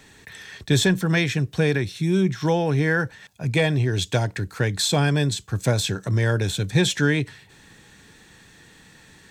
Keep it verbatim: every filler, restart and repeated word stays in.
Disinformation played a huge role here. Again, here's Doctor Craig Simons, Professor Emeritus of History.